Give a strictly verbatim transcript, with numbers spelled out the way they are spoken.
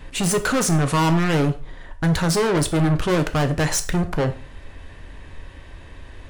She's a cousin of our Marie and has always been employed by the best people.